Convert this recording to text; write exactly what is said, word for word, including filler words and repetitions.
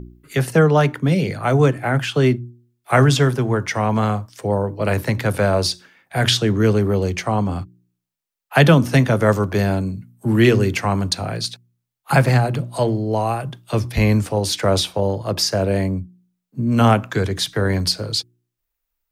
If they're like me, I would actually, I reserve the word trauma for what I think of as actually really, really trauma. I don't think I've ever been really traumatized. I've had a lot of painful, stressful, upsetting, not good experiences.